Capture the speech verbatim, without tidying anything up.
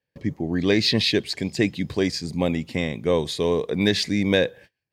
People, relationships can take you places money can't go. So initially met